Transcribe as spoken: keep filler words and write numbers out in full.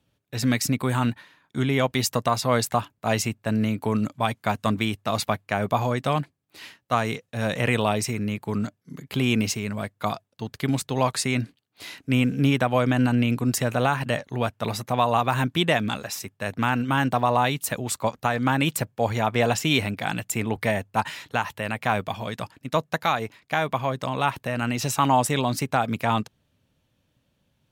esimerkiksi niin kuin ihan yliopistotasoista tai sitten niin kuin vaikka, että on viittaus vaikka käypähoitoon tai erilaisiin niin kuin kliinisiin vaikka tutkimustuloksiin, niin niitä voi mennä niin kuin sieltä lähdeluettelossa tavallaan vähän pidemmälle sitten. Et mä, en, mä en tavallaan itse usko, tai mä en itse pohjaa vielä siihenkään, että siinä lukee, että lähteenä käypähoito. Niin totta kai käypähoito on lähteenä, niin se sanoo silloin sitä, mikä on